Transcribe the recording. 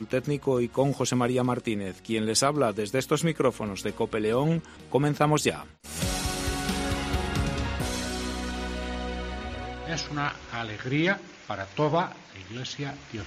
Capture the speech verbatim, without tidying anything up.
técnico y con José María Martínez, quien les habla desde estos micrófonos de COPE León, comenzamos ya. Es una alegría para toda la Iglesia diocesana